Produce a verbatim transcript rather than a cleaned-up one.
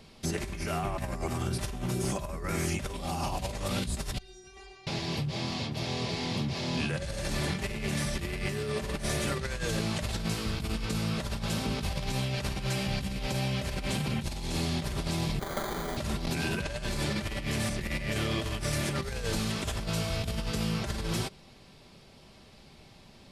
Six hours for eight hours. Let me see you stripped. Let me see you stripped.